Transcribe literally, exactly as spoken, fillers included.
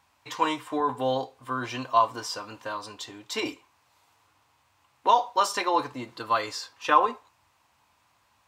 twenty-four volt version of the seven thousand two T. Well, let's take a look at the device, shall we?